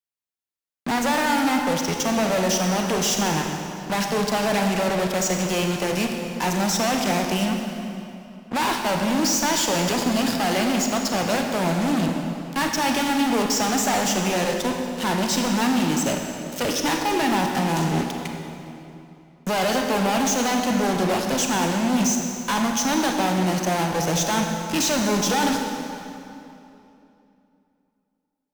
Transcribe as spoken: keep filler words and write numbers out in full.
نظر من نپرسید چون به قول شما دشمنم. وقتی اتاق رهیرا رو به کس دیگه ای میدادید از ما سوال کردیم؟ وقت لوس نشو، اینجا خونه خاله نیست، ما تابع قانونیم. حتی اگه همین رکسانه سرشو بیاره تو همه چی رو هم میریزه. فکر نکن به نفع من بود. وارد قماری شدم که برد و باختش معلوم نیست، اما چون به قانون احترام گذاشتم پیش وجدان